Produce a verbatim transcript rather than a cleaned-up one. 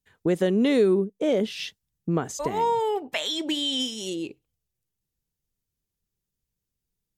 with a new-ish Mustang. Oh, baby!